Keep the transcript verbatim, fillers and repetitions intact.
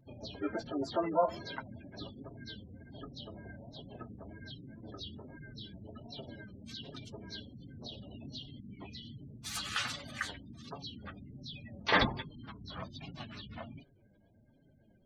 The question is coming off.